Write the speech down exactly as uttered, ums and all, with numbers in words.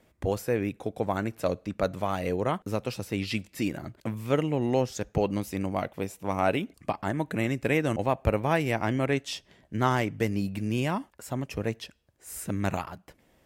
posebi kukovanica od tipa dva eura, zato što se i živcira. Vrlo loše podnosim ovakve stvari, pa ajmo kreniti redom. Ova prva je, ajmo reći, najbenignija, samo ću reći smrad.